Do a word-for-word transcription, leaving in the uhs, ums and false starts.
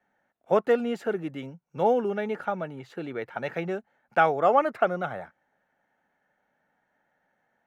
हटेलनि सोरगिदिं न' लुनायनि खामानि सोलिबाय थानायखायनो दावरावानो थानोनो हाया।